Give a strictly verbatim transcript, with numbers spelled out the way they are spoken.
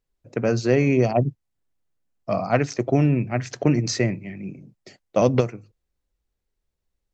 تبقى ازاي عارف، آه، عارف تكون عارف تكون انسان يعني، تقدر.